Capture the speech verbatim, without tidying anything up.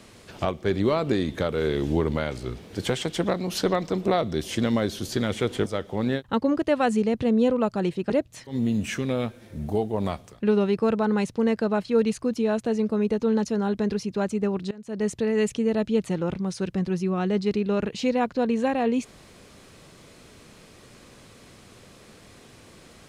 al perioadei care urmează. Deci așa ceva nu se va întâmpla. Deci cine mai susține așa ceva zaconie? Acum câteva zile, premierul a calificat drept o minciună gogonată. Ludovic Orban mai spune că va fi o discuție astăzi în Comitetul Național pentru Situații de Urgență despre deschiderea piețelor, măsuri pentru ziua alegerilor și reactualizarea listei.